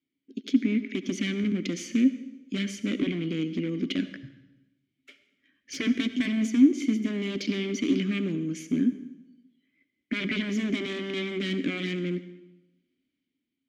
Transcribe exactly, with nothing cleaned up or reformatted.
İki büyük ve gizemli hocası yas ve ölüm ile ilgili olacak. Sohbetlerimizin siz dinleyicilerimize ilham olmasını, birbirimizin deneyimlerinden öğrenmemiz